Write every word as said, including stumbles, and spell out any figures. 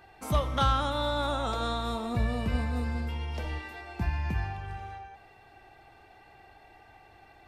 សូដា